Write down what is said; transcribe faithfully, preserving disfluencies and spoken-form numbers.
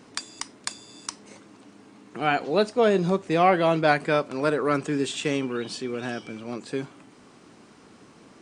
Alright, well let's go ahead and hook the argon back up and let it run through this chamber and see what happens. Want to?